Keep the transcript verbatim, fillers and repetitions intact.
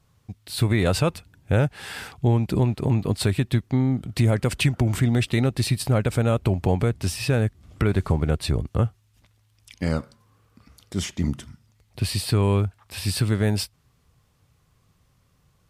so wie er es hat. Ja? Und, und, und, und solche Typen, die halt auf Jim-Boom-Filme stehen und die sitzen halt auf einer Atombombe, das ist eine blöde Kombination. Ne? Ja, das stimmt. Das ist so, das ist so wie wenn es